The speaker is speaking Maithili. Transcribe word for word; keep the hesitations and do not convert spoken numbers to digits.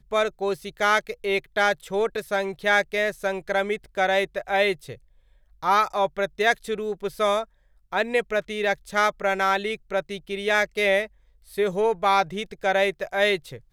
पर कोशिकाक एकटा छोट सङ्ख्याकेँ सङ्क्रमित करैत अछि आ अप्रत्यक्ष रूपसँ अन्य प्रतिरक्षा प्रणालीक प्रतिक्रियाकेँ सेहो बाधित करैत अछि।